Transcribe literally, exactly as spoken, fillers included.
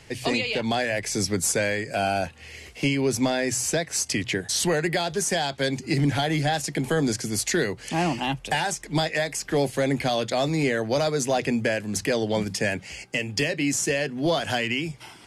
I think oh, yeah, yeah. that my exes would say uh, he was my sex teacher. Swear to God this happened. Even Heidi has to confirm this because it's true. I don't have to. Ask my ex-girlfriend in college on the air what I was like in bed from a scale of one to ten. And Debbie said what, Heidi?